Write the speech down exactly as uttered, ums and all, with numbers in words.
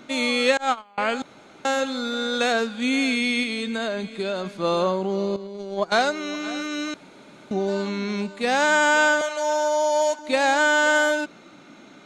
ليعلم الذين كفروا أنهم كانوا كاذبين.